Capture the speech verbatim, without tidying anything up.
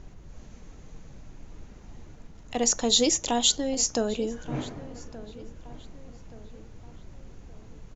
расскажи страшную историю